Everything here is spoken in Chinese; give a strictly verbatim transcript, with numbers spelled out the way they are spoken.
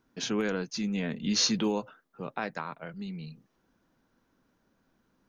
也是为了纪念伊西多和艾达而命名。